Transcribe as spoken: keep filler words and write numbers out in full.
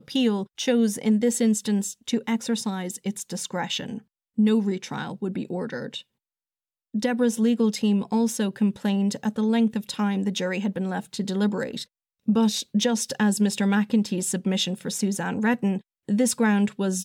Appeal chose in this instance to exercise its discretion. No retrial would be ordered. Deborah's legal team also complained at the length of time the jury had been left to deliberate, but just as Mister McEntee's submission for Suzanne Redden, this ground was